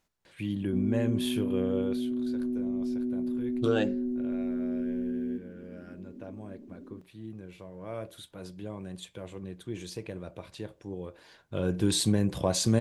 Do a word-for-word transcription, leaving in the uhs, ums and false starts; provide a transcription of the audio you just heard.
puis le même sur, euh, sur certains, certains trucs. Ouais. Euh, notamment avec ma copine, genre ah, tout se passe bien, on a une super journée et tout, et je sais qu'elle va partir pour euh, deux semaines, trois semaines.